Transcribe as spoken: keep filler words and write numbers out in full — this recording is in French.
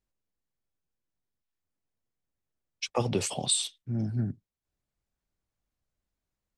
Je pars de France. Mhm.